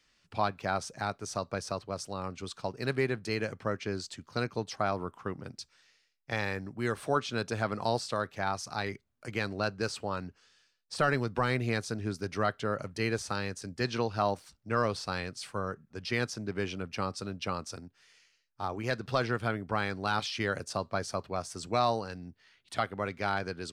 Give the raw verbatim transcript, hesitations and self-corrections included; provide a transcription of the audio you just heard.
podcast at the South by Southwest Lounge was called Innovative Data Approaches to Clinical Trial Recruitment. And we are fortunate to have an all-star cast. I, again, led this one, starting with Brian Hansen, who's the Director of Data Science and Digital Health Neuroscience for the Janssen division of Johnson and Johnson. Uh, we had the pleasure of having Brian last year at South by Southwest as well. And you talk about a guy that is